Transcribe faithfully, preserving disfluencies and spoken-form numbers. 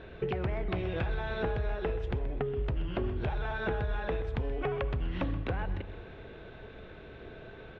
Get ready. La la la la, let's go. La la la la, let's go. Drop it.